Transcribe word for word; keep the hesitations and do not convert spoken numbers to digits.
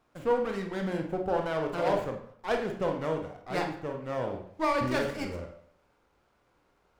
So many women in football now, it's oh, awesome. I just don't know that. Yeah. I just don't know. Well, it just, it's,